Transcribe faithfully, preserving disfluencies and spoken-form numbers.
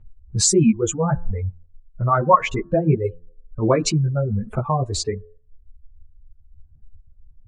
The seed was ripening, and I watched it daily, awaiting the moment for harvesting.